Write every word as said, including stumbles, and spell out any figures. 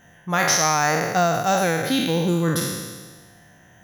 my tribe of other people who were